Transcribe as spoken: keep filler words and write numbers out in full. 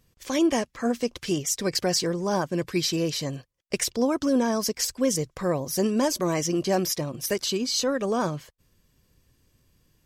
Find that perfect piece to express your love and appreciation. Explore Blue Nile's exquisite pearls and mesmerizing gemstones that she's sure to love.